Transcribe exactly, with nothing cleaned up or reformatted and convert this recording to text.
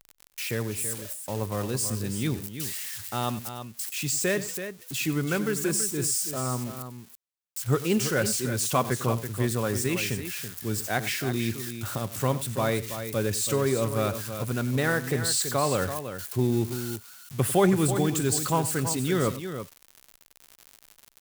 share with, share with all of our listeners and you. Um, um, she said she remembers this this um, her interest in this topic of visualization was actually uh, prompted by by the story of a of an American scholar who, before he was going to this conference in Europe,